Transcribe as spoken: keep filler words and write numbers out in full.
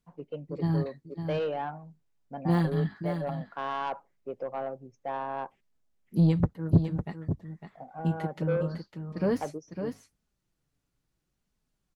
bikin kurikulum nah, kita nah. yang menarik nah, dan nah. lengkap gitu kalau bisa. Iya betul, iya betul, betul, betul. Uh, itu tuh, terus, itu tuh. Terus, habis terus.